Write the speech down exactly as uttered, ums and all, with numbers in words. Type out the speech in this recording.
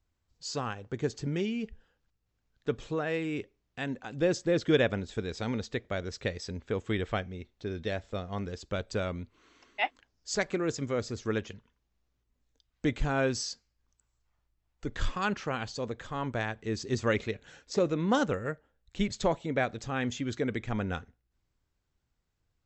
side, because to me, the play, and there's there's good evidence for this. I'm going to stick by this case, and feel free to fight me to the death uh, on this, but um, okay. Secularism versus religion, because the contrast or the combat is is very clear. So the mother keeps talking about the time she was going to become a nun.